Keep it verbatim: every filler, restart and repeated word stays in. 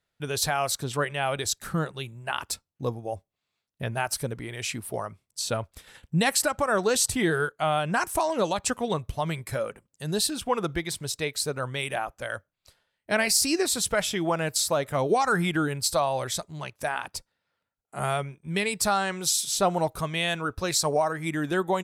to this house because right now it is currently not livable. And that's going to be an issue for him. So next up on our list here, uh, not following electrical and plumbing code. And this is one of the biggest mistakes that are made out there. And I see this especially when it's like a water heater install or something like that. Um, many times someone will come in, replace a water heater. They're going